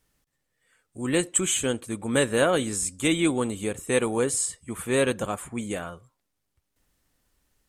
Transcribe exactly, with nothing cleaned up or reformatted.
Ula d tuccent deg umadaɣ yezga yiwen gar tarwa-s yufrar-d ɣef wiyaḍ.